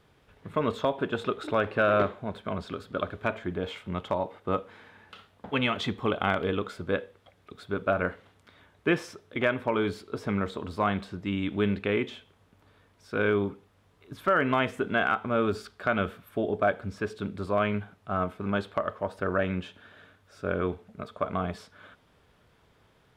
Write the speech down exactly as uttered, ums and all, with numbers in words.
And from the top it just looks like a, well, to be honest, it looks a bit like a Petri dish from the top, but when you actually pull it out it looks a bit looks a bit better. This again follows a similar sort of design to the wind gauge, so it's very nice that Netatmo has kind of thought about consistent design uh, for the most part across their range, so that's quite nice.